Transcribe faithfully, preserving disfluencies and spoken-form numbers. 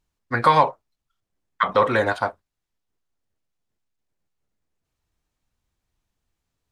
มันก็ปรับลดเลยนะครับ